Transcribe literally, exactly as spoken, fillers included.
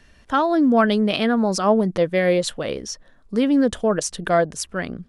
Following morning, the animals all went their various ways, leaving the tortoise to guard the spring.